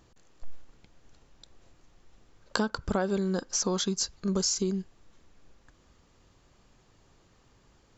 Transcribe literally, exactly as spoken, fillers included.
как правильно сложить бассейн